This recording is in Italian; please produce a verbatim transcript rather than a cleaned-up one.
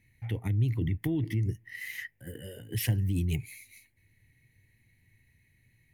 amico di Putin, eh, Salvini.